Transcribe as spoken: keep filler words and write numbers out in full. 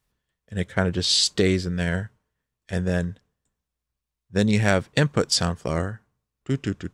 and it kind of just stays in there. And then then you have input Soundflower. Doo, doo, doo,